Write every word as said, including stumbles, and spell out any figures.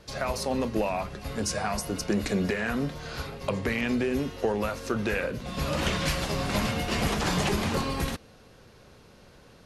House on the block. It's a house that's been condemned, abandoned, or left for dead.